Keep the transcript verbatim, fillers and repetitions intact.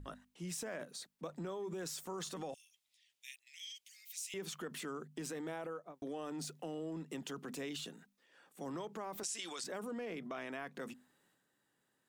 He says, "But know this first of all, that no prophecy of Scripture is a matter of one's own interpretation. For no prophecy was ever made by an act of